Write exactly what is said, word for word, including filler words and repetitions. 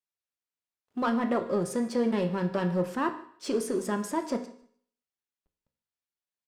Mọi hoạt động ở sân chơi này hoàn toàn hợp pháp, chịu sự giám sát chặt chẽ.